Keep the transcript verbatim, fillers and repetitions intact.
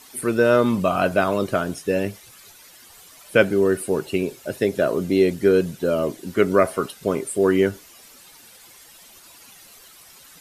for them by Valentine's Day, February fourteenth. I think that would be a good uh, good reference point for you.